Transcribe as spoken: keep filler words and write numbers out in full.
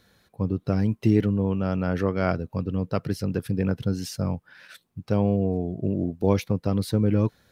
quando está inteiro no, na, na jogada, quando não está precisando defender na transição. Então o, o Boston está no seu melhor